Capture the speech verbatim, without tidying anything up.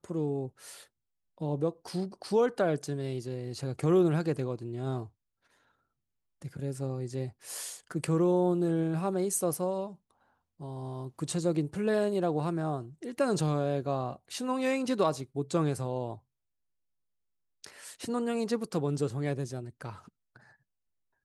앞으로 어, 몇, 구, 구월 달쯤에 이제 제가 결혼을 하게 되거든요. 네, 그래서 이제 그 결혼을 함에 있어서 어, 구체적인 플랜이라고 하면 일단은 저희가 신혼여행지도 아직 못 정해서 신혼여행지부터 먼저 정해야 되지 않을까.